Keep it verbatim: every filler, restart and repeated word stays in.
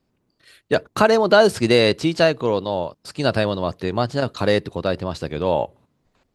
いや、カレーも大好きで、小さい頃の好きな食べ物もあって、間違いなくカレーって答えてましたけど、